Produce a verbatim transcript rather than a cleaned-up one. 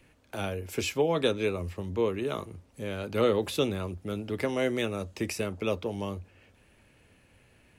är försvagad redan från början. Det har jag också nämnt, men då kan man ju mena till exempel att om man